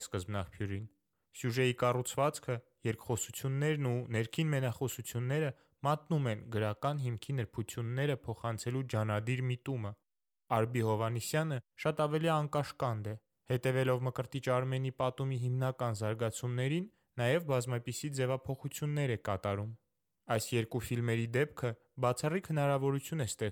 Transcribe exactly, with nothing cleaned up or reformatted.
սկզբն աղբյուրին։ Սյուժեի կառուցվածքը, երկխոսություններն ու ներքին մենախոսությունները մատնում են գրական հիմքի նրբությունները փոխանցելու ջանադիր միտումը։ Արբի Հովհաննիսյանը շատ ավելի անկաշկանդ է, հետևելով Մկրտիչ Արմենի պատումի հիմնական զարգացումներին, նաև բազմապիսի ձևափոխություններ է կատարում։ Այս երկու ֆիլմերի դեպքը բացառիկ հնարավորություն է ստեղծում